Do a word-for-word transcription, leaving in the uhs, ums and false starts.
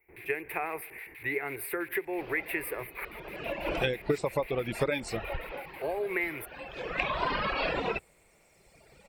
Gentiles, the unsearchable riches of Christ. E questo ha fatto la differenza. All men.